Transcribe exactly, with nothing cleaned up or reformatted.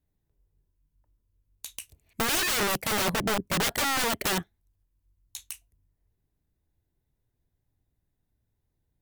Reza mai kala huɗu da baƙar marƙa.